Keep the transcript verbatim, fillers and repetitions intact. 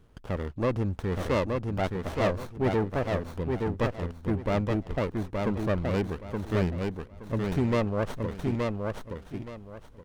led him to a shed led him back to the house where there had been conducted through bamboo pipes from some neighbor, from some neighbor, and two men rushed, and two men rushed their feet.